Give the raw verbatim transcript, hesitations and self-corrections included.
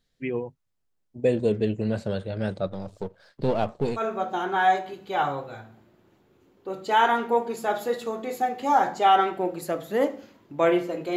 भी हो। बिल्कुल बिल्कुल, मैं समझ गया, मैं बताता हूँ आपको। तो आपको एक, कल बताना है कि क्या होगा। तो चार अंकों की सबसे छोटी संख्या, चार अंकों की सबसे बड़ी संख्या।